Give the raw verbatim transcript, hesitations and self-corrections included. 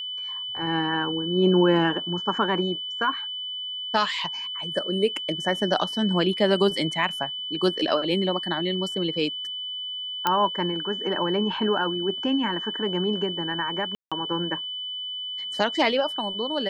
آه ومين ومصطفى غريب صح؟ صح. عايزه اقول لك المسلسل ده اصلا هو ليه كذا جزء، انت عارفه الجزء الاولاني اللي هم كانوا عاملينه الموسم اللي فات. اه كان الجزء الاولاني حلو قوي، والتاني على فكرة جميل جدا، انا عجبني رمضان ده. اتفرجتي عليه بقى في رمضان ولا